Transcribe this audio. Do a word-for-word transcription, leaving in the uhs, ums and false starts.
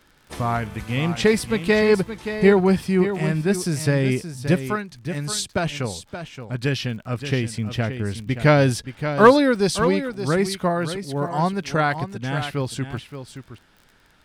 Five the game. Five Chase, the game. McCabe, Chase McCabe here with you, here and, with this, you is and this is a different, different and, special and special edition of edition Chasing of Checkers Chasing because, because earlier this earlier week, this race week, cars race were cars on the track at the, the Nashville, Super, Nashville Super